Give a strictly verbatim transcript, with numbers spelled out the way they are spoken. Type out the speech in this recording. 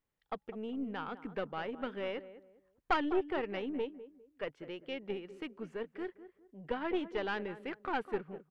اپنی ناک دبائے بغیر پلی کرنئی میں کچرے کے ڈھیر سے گزر کر گاڑی چلانے سے قاصر ہوں۔